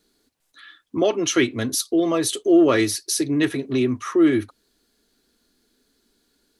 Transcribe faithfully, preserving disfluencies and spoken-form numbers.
Modern treatments almost always significantly improve